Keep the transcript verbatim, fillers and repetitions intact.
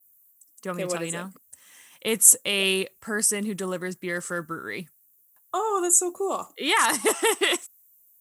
Do you want okay, me to tell you now? It? It's a person who delivers beer for a brewery. Oh, that's so cool. Yeah.